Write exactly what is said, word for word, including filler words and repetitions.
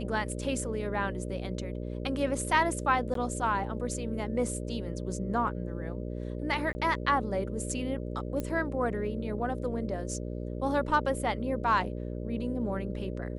He glanced hastily around as they entered, and gave a satisfied little sigh on perceiving that Miss Stevens was not in the room, and that her Aunt Adelaide was seated with her embroidery near one of the windows, while her papa sat near by, reading the morning paper.